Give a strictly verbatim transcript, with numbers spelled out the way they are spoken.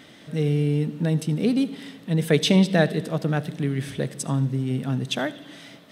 nineteen eighty, and if I change that, it automatically reflects on the on the chart.